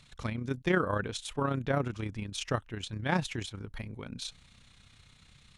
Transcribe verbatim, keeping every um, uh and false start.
claimed that their artists were undoubtedly the instructors and masters of the penguins.